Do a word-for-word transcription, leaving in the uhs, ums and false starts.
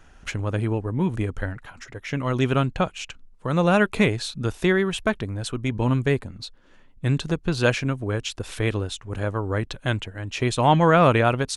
whether he will remove the apparent contradiction or leave it untouched. For in the latter case, the theory respecting this would be bonum vacans, into the possession of which the fatalist would have a right to enter and chase all morality out of its